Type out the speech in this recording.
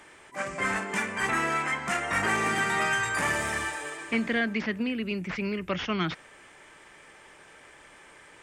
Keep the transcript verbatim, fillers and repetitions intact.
Entre disset mil i vint-i-cinc mil persones.